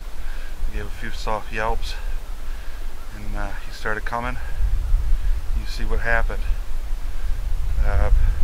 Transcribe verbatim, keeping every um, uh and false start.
I gave a few soft yelps, and uh, he started coming. You see what happened. Uh,